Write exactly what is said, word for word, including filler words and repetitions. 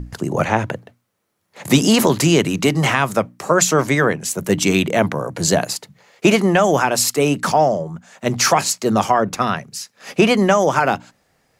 exactly what happened. The evil deity didn't have the perseverance that the Jade Emperor possessed. He didn't know how to stay calm and trust in the hard times. He didn't know how to